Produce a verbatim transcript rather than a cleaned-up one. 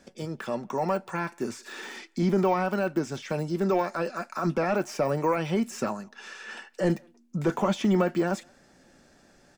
income, grow my practice, even though I haven't had business training, even though I, I, I'm bad at selling or I hate selling. And the question you might be asking,